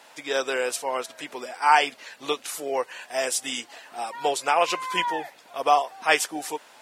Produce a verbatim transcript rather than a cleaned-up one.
together as far as the people that I looked for as the uh, most knowledgeable people about high school football.